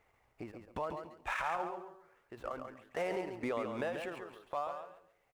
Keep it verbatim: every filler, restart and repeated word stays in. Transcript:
His abundant power, his understanding is beyond measure, verse five.